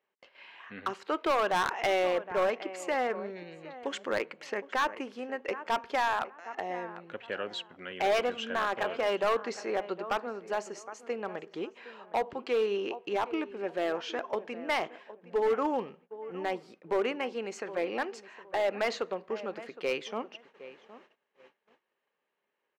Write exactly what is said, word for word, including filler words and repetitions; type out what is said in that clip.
Mm-hmm. Αυτό τώρα, ε, τώρα προέκυψε, ε, προέκυψε, πώς προέκυψε, πώς κάτι προέκυψε, γίνεται, κάτι, κάποια, ε, κάποια ερώτηση πρέπει να γίνει, έρευνα, κάποια ερώτηση από το Department of Justice στην Αμερική, όπου και η, η Apple επιβεβαίωσε ότι ναι, μπορούν να, μπορεί να γίνει surveillance ε, μέσω των push notifications,